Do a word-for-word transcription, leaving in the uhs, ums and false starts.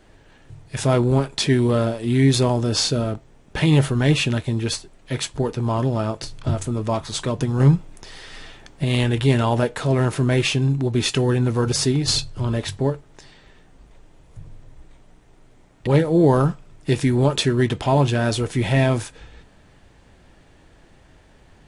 if I want to uh, use all this uh, paint information, I can just export the model out uh, from the voxel sculpting room. And again, all that color information will be stored in the vertices on export. Or if you want to retopologize, or if you have